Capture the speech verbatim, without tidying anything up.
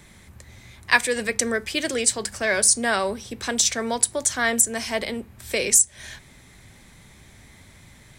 After the victim repeatedly told Claros no, he punched her multiple times in the head and face,